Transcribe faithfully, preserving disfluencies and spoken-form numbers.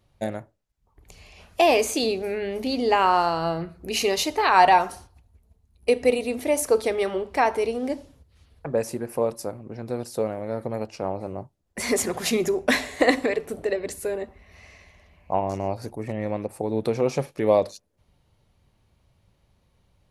Bene. Eh sì, mm, villa vicino a Cetara. E per il rinfresco chiamiamo un catering? Vabbè, sì, per forza, duecento persone, come come facciamo se no? Se lo cucini tu per tutte le persone. No, no, se cucino io mando a fuoco tutto, c'è lo chef privato.